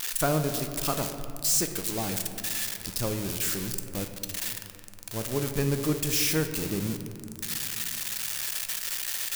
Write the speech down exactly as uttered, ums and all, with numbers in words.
Found it cut up, sick of life, to tell you the truth, but what would have been the good to shirk it in